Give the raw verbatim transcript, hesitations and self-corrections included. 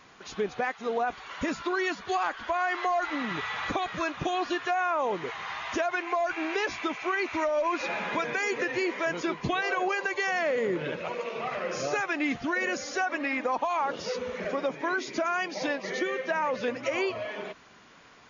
Spins back to the left. His three is blocked by Martin. Copeland pulls it down. Devin Martin missed the free throws, but made the defensive play to win the game. seventy-three to seventy, the Hawks, for the first time since two thousand eight,